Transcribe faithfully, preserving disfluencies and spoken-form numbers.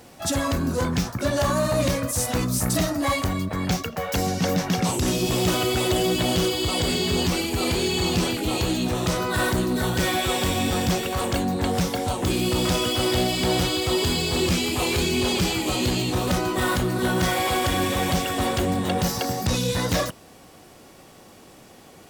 Jungle, the lion sleeps tonight.